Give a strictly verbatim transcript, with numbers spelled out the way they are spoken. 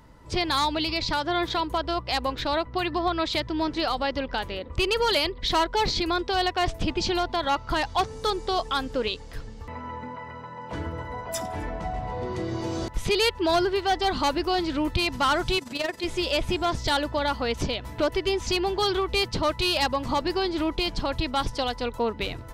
আওয়ামী লীগের সাধারণ সম্পাদক এবং সড়ক পরিবহন ও সেতুমন্ত্রী ওবায়দুল কাদের। তিনি বলেন, সরকার সীমান্ত এলাকায় স্থিতিশীলতা রক্ষায় অত্যন্ত আন্তরিক। সিলেট মৌলভীবাজার হবিগঞ্জ রুটে বারোটি বিআরটিসি এসি বাস চালু করা হয়েছে। প্রতিদিন শ্রীমঙ্গল রুটে ছটি এবং হবিগঞ্জ রুটে ছটি বাস চলাচল করবে।